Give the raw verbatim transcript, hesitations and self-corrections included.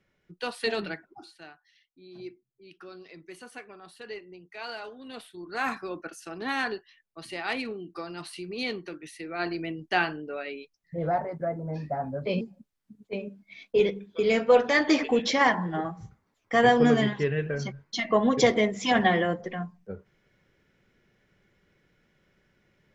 hacer otra cosa. Y, y con, empezás a conocer en, en cada uno su rasgo personal, o sea, hay un conocimiento que se va alimentando ahí. Se va retroalimentando. Sí, sí. Y, y lo importante es escucharnos. Cada uno de nosotros se escucha con mucha atención al otro.